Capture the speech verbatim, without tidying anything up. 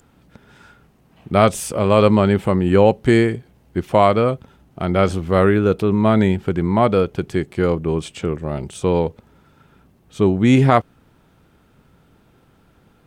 That's a lot of money from your pay, the father, and that's very little money for the mother to take care of those children. So, so we have